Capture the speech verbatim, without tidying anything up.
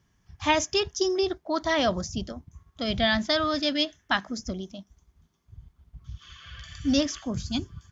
হ্যাস্টেড চিংড়ির কোথায় অবস্থিত? তো এটার আনসার হয়ে যাবে পাকস্থলীতে। Next question,